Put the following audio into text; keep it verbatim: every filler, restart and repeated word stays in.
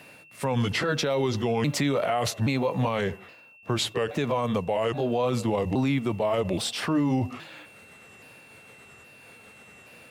from the church I was going to asked me what my perspective on the Bible was. Do I believe the Bible's true?